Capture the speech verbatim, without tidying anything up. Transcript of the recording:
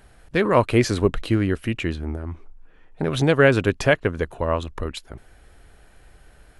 They were all cases with peculiar features in them, and it was never as a detective that Quarles approached them.